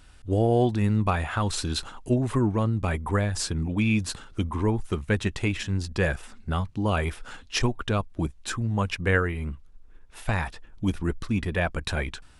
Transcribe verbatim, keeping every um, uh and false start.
Walled in by houses, overrun by grass and weeds, the growth of vegetation's death, not life, choked up with too much burying. Fat with repleted appetite.